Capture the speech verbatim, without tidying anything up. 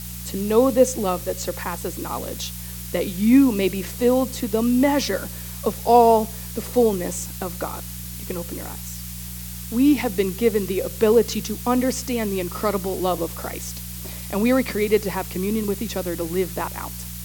to know this love that surpasses knowledge, that you may be filled to the measure of all the fullness of God. You can open your eyes. We have been given the ability to understand the incredible love of Christ, and we were created to have communion with each other to live that out.